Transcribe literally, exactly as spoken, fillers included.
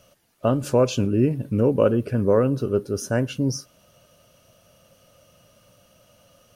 Unfortunately, nobody can warrant that the sanctions